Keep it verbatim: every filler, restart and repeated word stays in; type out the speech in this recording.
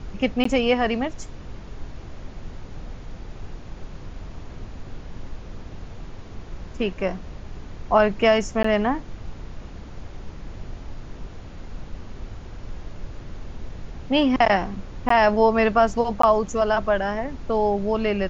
कितनी चाहिए हरी मिर्च? ठीक है। और क्या इसमें लेना है? नहीं है। है वो मेरे पास, वो पाउच वाला पड़ा है तो वो ले लेते